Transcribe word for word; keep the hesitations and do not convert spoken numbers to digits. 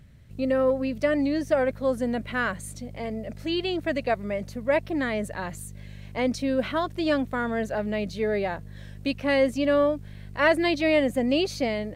You know, we've done news articles in the past and pleading for the government to recognize us and to help the young farmers of Nigeria. Because, you know, as Nigeria is a nation,